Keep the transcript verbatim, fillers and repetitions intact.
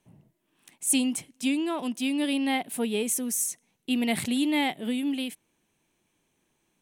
sind die Jünger und die Jüngerinnen von Jesus in einem kleinen Räumchen